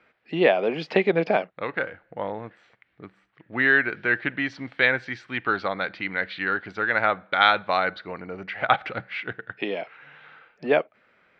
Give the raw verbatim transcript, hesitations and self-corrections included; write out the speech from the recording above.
Yeah, they're just taking their time. Okay, well, it's, it's weird. There could be some fantasy sleepers on that team next year because they're going to have bad vibes going into the draft, I'm sure. Yeah. Yep.